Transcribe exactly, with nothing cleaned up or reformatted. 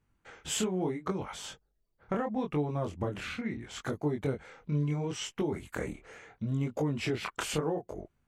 Свой глаз. Работы у нас большие, с какой-то неустойкой. Не кончишь к сроку,